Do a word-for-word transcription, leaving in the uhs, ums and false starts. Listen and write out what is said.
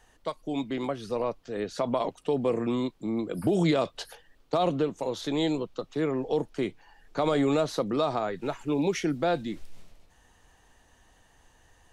تقوم بمجزرة سبعة أكتوبر بغية طرد الفلسطينيين والتطهير الأرقي كما يناسب لها. نحن مش البادي.